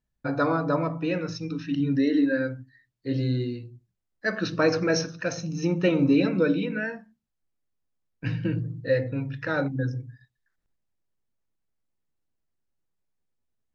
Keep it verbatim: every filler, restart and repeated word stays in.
Dá uma, dá uma pena, assim, do filhinho dele, né? Ele... É porque os pais começam a ficar se desentendendo ali, né? É complicado mesmo.